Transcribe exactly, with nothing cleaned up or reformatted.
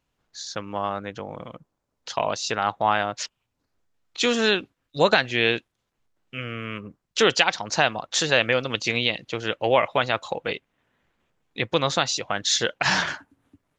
什么那种炒西兰花呀，就是我感觉，嗯，就是家常菜嘛，吃起来也没有那么惊艳，就是偶尔换一下口味，也不能算喜欢吃。